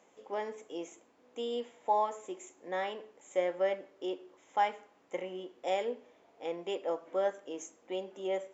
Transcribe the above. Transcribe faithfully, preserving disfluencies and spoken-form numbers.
Sequence is T four six nine seven eight five three L and date of birth is twentieth